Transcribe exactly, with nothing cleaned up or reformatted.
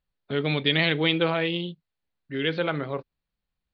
Entonces, como tienes el Windows ahí, yo creo que esa es la mejor.